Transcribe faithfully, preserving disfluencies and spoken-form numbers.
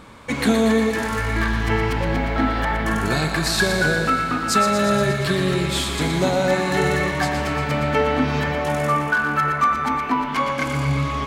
Like a shadow, Turkish delight.